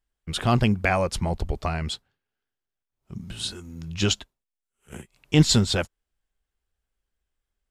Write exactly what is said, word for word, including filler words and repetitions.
counting ballots multiple times, just instance after